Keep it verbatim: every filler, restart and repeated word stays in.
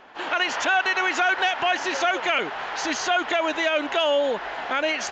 And it's turned into his own net by Sissoko. Sissoko with the own goal, and it's